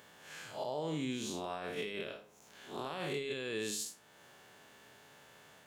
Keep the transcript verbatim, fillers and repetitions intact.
all use Live A I. Live A I is